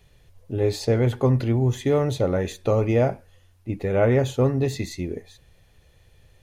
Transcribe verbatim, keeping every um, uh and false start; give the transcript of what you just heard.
Les seves contribucions a la història literària són decisives.